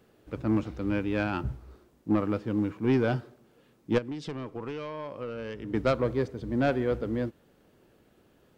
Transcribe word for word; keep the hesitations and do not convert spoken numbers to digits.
Empezamos a tener ya una relación muy fluida y a mí se me ocurrió eh, invitarlo aquí a este seminario también.